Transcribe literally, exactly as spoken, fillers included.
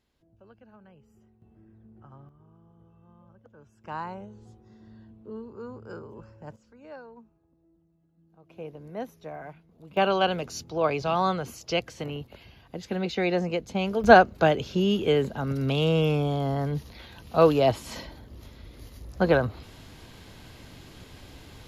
But look at how nice. Oh, look at those skies. Ooh, ooh, ooh. That's for you. Okay, the mister, we got to let him explore. He's all on the sticks, and he, I just got to make sure he doesn't get tangled up, but he is a man. Oh, yes. Look at him.